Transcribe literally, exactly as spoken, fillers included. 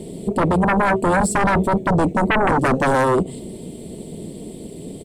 Category में कई सारे इफेक्ट देखने को मिल जाते हैं।